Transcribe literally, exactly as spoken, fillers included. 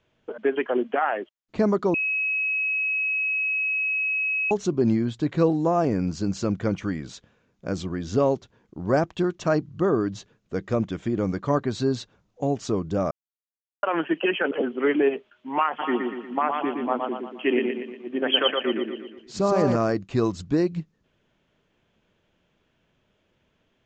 basically dies. Chemical also been used to kill lions in some countries. As a result, raptor-type birds that come to feed on the carcasses also die. The ramification is really massive, massive, massive killing within a short period. Cyanide kills big